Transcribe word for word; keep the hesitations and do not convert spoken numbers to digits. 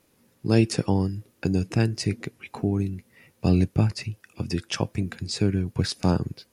Later on, an authentic recording by Lipatti of the chopping concerto was found.